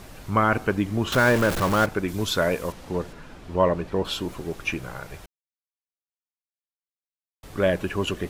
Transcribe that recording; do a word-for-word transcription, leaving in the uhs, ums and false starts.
már pedig muszáj, mert ha már pedig muszáj, akkor valamit rosszul fogok csinálni. Lehet, hogy hozok egy